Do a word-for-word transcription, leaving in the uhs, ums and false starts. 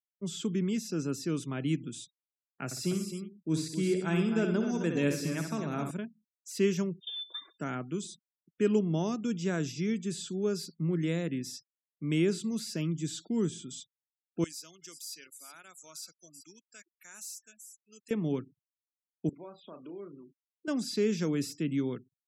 submissas a seus maridos. Assim, os que ainda não obedecem à palavra sejam tratados pelo modo de agir de suas mulheres, mesmo sem discursos, pois hão de observar a vossa conduta casta no temor. O vosso adorno não seja o exterior,